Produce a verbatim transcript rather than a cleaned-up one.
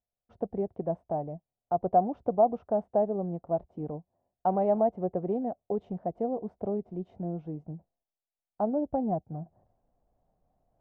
что предки достали, а потому что бабушка оставила мне квартиру, а моя мать в это время очень хотела устроить личную жизнь. Оно и понятно.